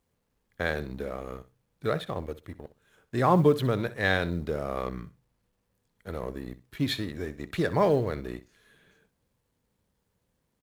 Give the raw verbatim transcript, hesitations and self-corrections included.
and uh, did I say ombuds people? The ombudsman and um, you know the P C, the, the P M O, and the